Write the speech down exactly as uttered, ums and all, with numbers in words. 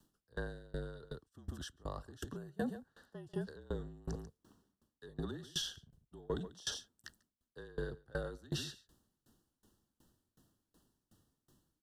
äh, fünf Sprachen sprechen. Ähm, Englisch, Deutsch, äh, Persisch,